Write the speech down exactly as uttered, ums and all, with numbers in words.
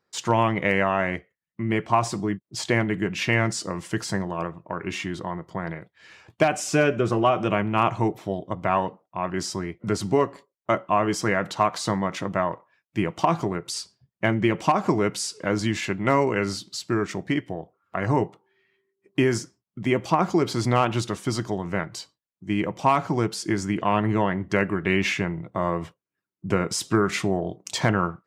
strong A I may possibly stand a good chance of fixing a lot of our issues on the planet. That said, there's a lot that I'm not hopeful about, obviously. This book, uh, obviously, I've talked so much about the apocalypse. And the apocalypse, as you should know as spiritual people, I hope, is the apocalypse is not just a physical event. The apocalypse is the ongoing degradation of the spiritual tenor